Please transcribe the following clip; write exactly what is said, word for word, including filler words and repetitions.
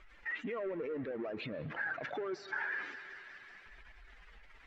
You don't want to end up like him. Of course,